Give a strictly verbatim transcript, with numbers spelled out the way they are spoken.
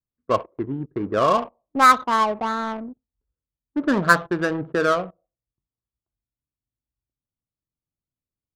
باکتری پیدا نکردن. میتونی حدس بزنی چرا؟